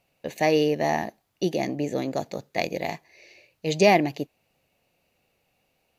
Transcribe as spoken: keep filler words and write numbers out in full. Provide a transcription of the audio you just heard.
fejével igen bizonygatott egyre, és gyermeki